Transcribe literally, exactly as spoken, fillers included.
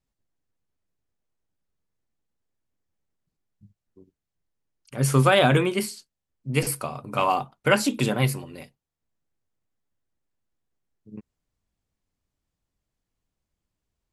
あれ、素材アルミです、ですか側。プラスチックじゃないですもんね。